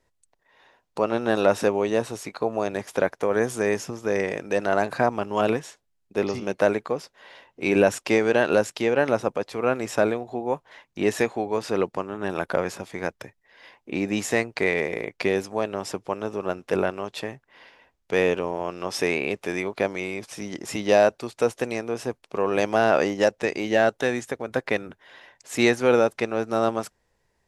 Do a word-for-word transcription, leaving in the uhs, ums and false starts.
Ponen en las cebollas así como en extractores de esos de, de naranja manuales, de los Sí. metálicos, y las quiebran, las quiebran, las apachurran y sale un jugo, y ese jugo se lo ponen en la cabeza, fíjate. Y dicen que, que es bueno, se pone durante la noche, pero no sé, te digo que a mí, si, si ya tú estás teniendo ese problema y ya te, y ya te diste cuenta que n- sí es verdad que no es nada más